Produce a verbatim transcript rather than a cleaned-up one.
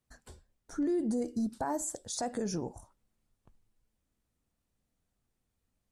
Plus de y passent chaque jour.